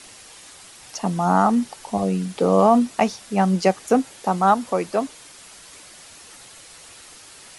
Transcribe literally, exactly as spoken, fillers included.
Tamam, koydum. Ay, yanacaktım. Tamam, koydum.